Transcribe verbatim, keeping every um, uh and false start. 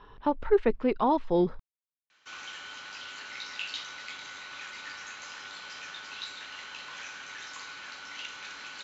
How perfectly awful.